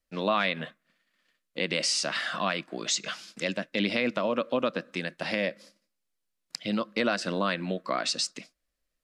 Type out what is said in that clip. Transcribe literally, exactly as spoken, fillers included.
lain edessä aikuisia. Eli heiltä odotettiin, että he, he eläisivät sen lain mukaisesti.